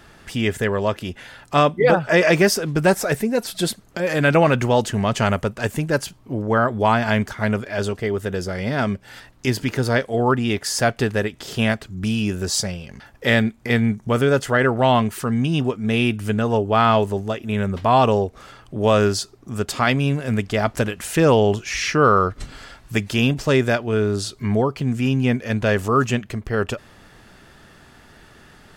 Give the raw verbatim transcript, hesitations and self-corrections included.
pee if they were lucky. Uh, yeah. But I, I guess, but that's, I think that's just, and I don't want to dwell too much on it, but I think that's where, why I'm kind of as okay with it as I am, is because I already accepted that it can't be the same. And, and whether that's right or wrong, for me, what made Vanilla WoW the lightning in the bottle was the timing and the gap that it filled. Sure. The gameplay that was more convenient and divergent compared to